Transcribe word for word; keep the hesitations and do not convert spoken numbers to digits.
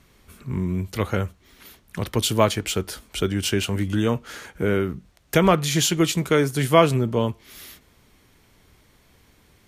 trochę odpoczywacie przed, przed jutrzejszą Wigilią. Temat dzisiejszego odcinka jest dość ważny, bo